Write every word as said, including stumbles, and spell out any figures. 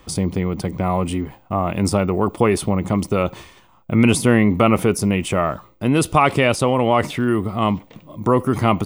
Same thing with technology uh, inside the workplace when it comes to administering benefits in H R. In this podcast, I want to walk through um, broker compensation.